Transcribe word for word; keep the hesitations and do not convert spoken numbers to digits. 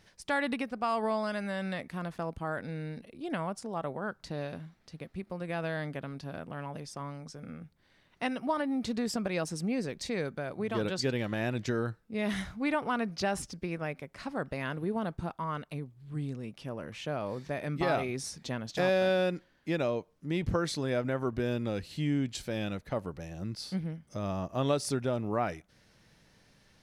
started to get the ball rolling, and then it kind of fell apart. And, you know, it's a lot of work to, to get people together and get them to learn all these songs and, and wanting to do somebody else's music too. But we don't Get a, just getting a manager. Yeah. We don't want to just be like a cover band. We want to put on a really killer show that embodies yeah. Janis Joplin. And, you know, me personally, I've never been a huge fan of cover bands, mm-hmm. uh, unless they're done right.